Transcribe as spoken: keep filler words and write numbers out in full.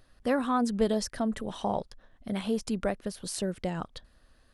There Hans bid us come to a halt, and a hasty breakfast was served out.